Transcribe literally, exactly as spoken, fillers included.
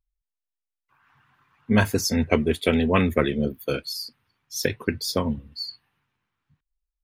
Matheson published only one volume of verse, "Sacred Songs".